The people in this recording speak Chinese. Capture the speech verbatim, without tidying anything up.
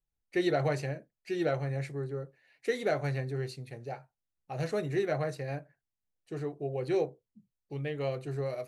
这一百块钱，这一百块钱是不是就是这一百块钱就是行权价啊？他说你这一百块钱，就是我我就不那个，就是